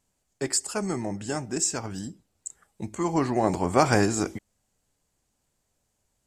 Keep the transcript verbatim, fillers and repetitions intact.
Extrêmement bien desservi, on peut rejoindre Varèse